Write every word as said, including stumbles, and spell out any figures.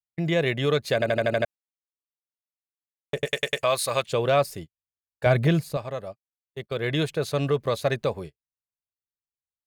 India ରେଡିଓର channel ଛଅ ଶହ ଚୌରାଅଶି କାର୍ଗିଲ ସହରର ଏକ ରେଡିଓ ଷ୍ଟେସନରୁ ପ୍ରସାରିତ ହୁଏ।